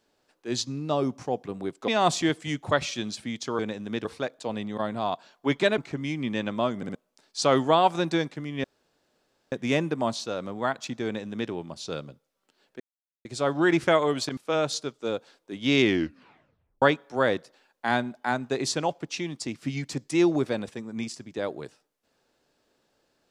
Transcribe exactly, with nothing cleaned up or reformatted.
There's no problem with God. Let me ask you a few questions for you to run it in the middle, reflect on in your own heart. We're going to have communion in a moment. So rather than doing communion at the end of my sermon, we're actually doing it in the middle of my sermon. Because I really felt it was in first of the, the year, break bread, and, and that it's an opportunity for you to deal with anything that needs to be dealt with.